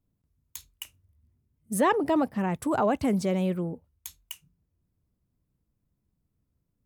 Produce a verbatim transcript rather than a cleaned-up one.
Za mu gama karatu a watan Janairu.